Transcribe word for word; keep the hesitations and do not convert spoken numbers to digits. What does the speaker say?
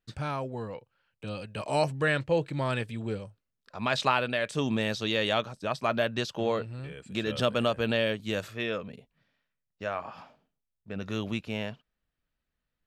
Power World, the the off-brand Pokemon, if you will. I might slide in there too, man. So yeah, y'all y'all slide that Discord, mm-hmm. yeah, get sure, it jumping man. up in there. Yeah, feel me, y'all. Been a good weekend.